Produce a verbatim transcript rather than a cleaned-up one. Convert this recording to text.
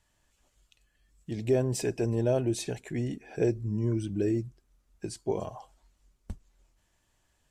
Il gagne cette année-là le circuit Het Nieuwsblad espoirs.